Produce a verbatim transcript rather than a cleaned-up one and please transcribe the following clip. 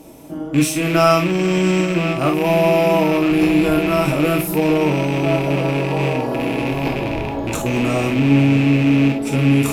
نشینم حوالی نهر فرات، میخونم که